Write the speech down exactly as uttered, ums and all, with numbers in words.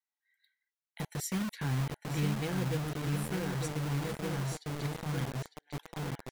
At the same time, the availability of furs in the Midwest declined.